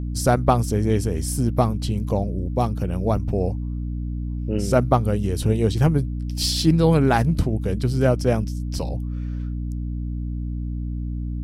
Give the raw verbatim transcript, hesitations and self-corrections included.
三棒谁谁谁，四棒清宫，五棒可能万波，嗯、三棒可能野村佑希，他们心中的蓝图可能就是要这样子走。